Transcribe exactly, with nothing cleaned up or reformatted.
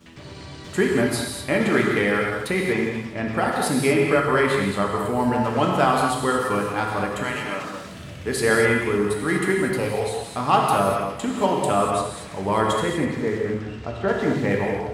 Treatments, injury care, taping, and practice and game preparations are performed in the one thousand square foot athletic training room. This area includes three treatment tables, a hot tub, two cold tubs, a large taping station, a stretching table,